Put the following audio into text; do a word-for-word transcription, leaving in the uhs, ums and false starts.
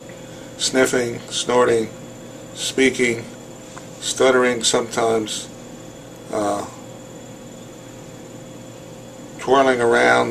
sniffing, snorting, speaking, stuttering sometimes, uh, twirling around.